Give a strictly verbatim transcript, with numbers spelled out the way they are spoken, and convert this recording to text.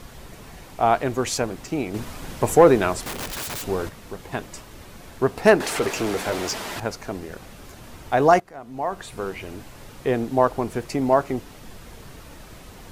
Uh, in verse seventeen, before the announcement, word repent. Repent, for the kingdom of heaven has, has come near. I like uh, Mark's version in Mark one fifteen. Mark